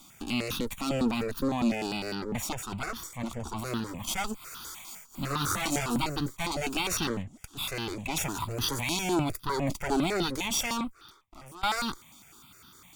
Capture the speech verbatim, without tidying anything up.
שהתקלנו בהם אתמול בסוף הבת, ואנחנו חוזרים עכשיו. דבר אחד זה ההבדל בין פלג לגשם, שגשם אנחנו משוועים, מתפעמים לגשם, אבל